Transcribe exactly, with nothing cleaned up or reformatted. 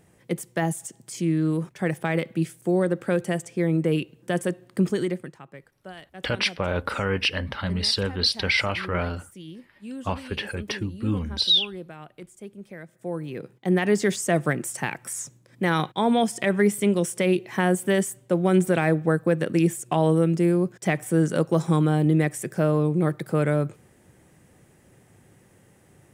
it's best to try to fight it before the protest hearing date. That's a completely different topic. But touched by her courage and timely service, Dashrath offered her two boons. You don't have to worry about. It's taken care of for you. And that is your severance tax. Now, almost every single state has this. The ones that I work with, at least all of them do. Texas, Oklahoma, New Mexico, North Dakota.